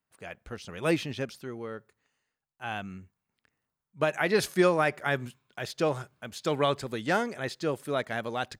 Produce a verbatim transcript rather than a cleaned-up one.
I've got personal relationships through work. Um, but I just feel like I'm, I still, I'm still relatively young, and I still feel like I have a lot to